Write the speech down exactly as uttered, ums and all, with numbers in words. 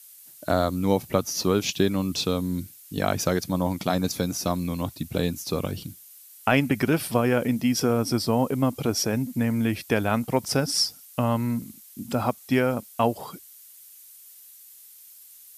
ähm, nur auf Platz zwölf stehen und ähm, ja, ich sage jetzt mal noch ein kleines Fenster haben, nur noch die Play-ins zu erreichen. Ein Begriff war ja in dieser Saison immer präsent, nämlich der Lernprozess. Ähm, da habt ihr auch